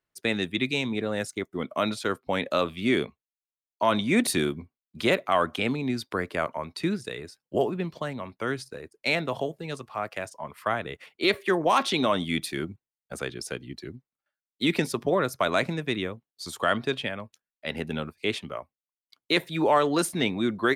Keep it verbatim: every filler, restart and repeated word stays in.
expand the video game media landscape through an underserved point of view. On YouTube, get our gaming news breakout on Tuesdays, what we've been playing on Thursdays, and the whole thing as a podcast on Friday. If you're watching on YouTube, as I just said, YouTube, you can support us by liking the video, subscribing to the channel, and hit the notification bell. If you are listening, we would greatly